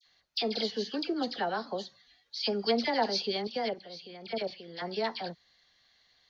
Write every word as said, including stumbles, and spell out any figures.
Entre sus últimos trabajos se encuentra la residencia del presidente de Finlandia, el